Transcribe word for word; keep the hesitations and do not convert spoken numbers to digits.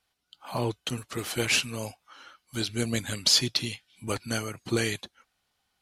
Hall turned professional with Birmingham City but never played.